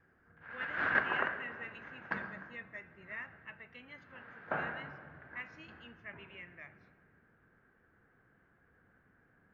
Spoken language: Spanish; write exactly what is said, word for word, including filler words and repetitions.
Pueden variar desde edificios de cierta entidad a pequeñas construcciones casi infraviviendas.